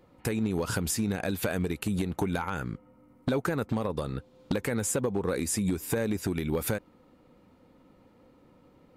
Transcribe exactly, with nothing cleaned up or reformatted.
اثنين وخمسين ألف أمريكي كل عام. لو كانت مرضا لكان السبب الرئيسي الثالث للوفاة